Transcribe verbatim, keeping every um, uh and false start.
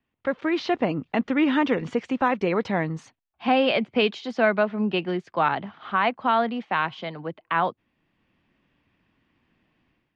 for free shipping and three hundred sixty-five day returns. Hey, it's Paige DeSorbo from Giggly Squad. High quality fashion without